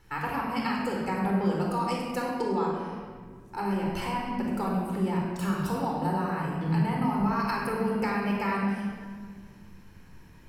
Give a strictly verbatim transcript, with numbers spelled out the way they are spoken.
อ่ะก็ทำให้อาเกิดการระเบิดแล้วก็ไอ้เจ้าตัวอะไรอย่างแท่นปฏิกรณ์นิวเคลียร์เขาหลอมละลายแน่นอนว่าอากระบวนการในการ